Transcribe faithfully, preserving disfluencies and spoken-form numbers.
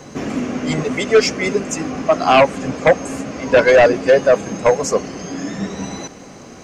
In Videospielen zielt man auf den Kopf, in der Realität auf den Torso.